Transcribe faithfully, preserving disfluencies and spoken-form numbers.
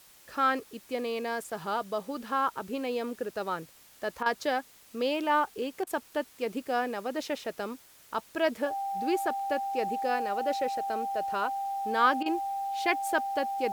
खान् इत्यनेन सह बहुधा अभिनयं कृतवान्, तथा च मेला एकसप्तत्यधिक नवदशशतं, अप्रध् द्विसप्तत्यधिक नवदशशतं तथा नागिन् षट्सप्तत्यधिक